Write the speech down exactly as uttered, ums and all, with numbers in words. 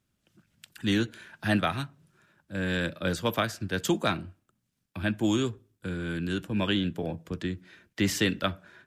levede, og han var her. Øh, og jeg tror faktisk, han der to gange. Og han boede jo øh, nede på Marienborg på det, det center,